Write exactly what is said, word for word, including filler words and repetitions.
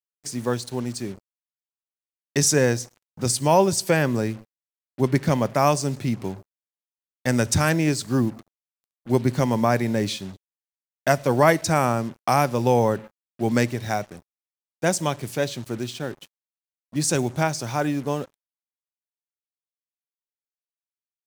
verse twenty-two. It says, the smallest family will become a thousand people, and the tiniest group will become a mighty nation. At the right time, I, the Lord, will make it happen. That's my confession for this church. You say, well, Pastor, how do you go?